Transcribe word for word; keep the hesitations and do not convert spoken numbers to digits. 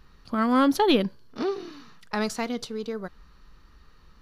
Learn what I'm studying. Mm, I'm excited to read your work.